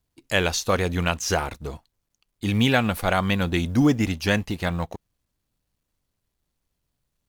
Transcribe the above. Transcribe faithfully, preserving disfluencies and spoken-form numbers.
è la storia di un azzardo. Il Milan farà a meno dei due dirigenti che hanno